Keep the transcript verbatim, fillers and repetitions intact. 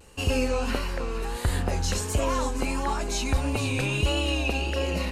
Just tell me what you need.